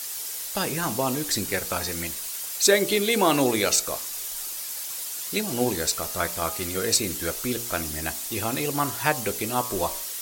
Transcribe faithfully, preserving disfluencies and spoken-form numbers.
Tai ihan vaan yksinkertaisemmin, senkin limanuljaska. Limanuljaska taitaakin jo esiintyä pilkkanimenä ihan ilman Haddockin apua,